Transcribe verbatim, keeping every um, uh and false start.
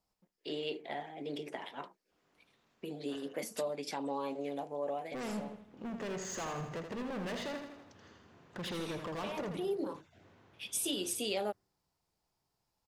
e eh, l'Inghilterra. Quindi questo, diciamo, è il mio lavoro adesso. Mm, interessante. Prima invece facevi Eh, qualcos'altro? prima, sì, sì, allora